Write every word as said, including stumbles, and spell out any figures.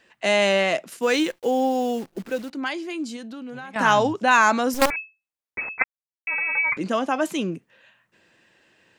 É, foi o, o produto mais vendido no Legal. Natal da Amazon. Então eu tava assim...